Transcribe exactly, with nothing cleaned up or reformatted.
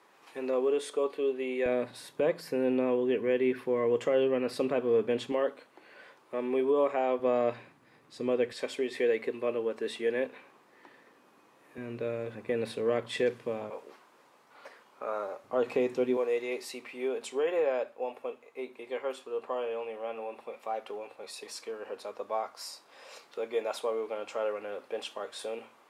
And uh, we'll just go through the uh, specs, and then uh, we'll get ready for, we'll try to run a, some type of a benchmark. Um, we will have uh, some other accessories here that you can bundle with this unit. And uh, again, it's a Rockchip uh, uh, R K thirty-one eighty-eight C P U. It's rated at one point eight gigahertz, but it'll probably only run one point five to one point six gigahertz out the box. So again, that's why we're going to try to run a benchmark soon.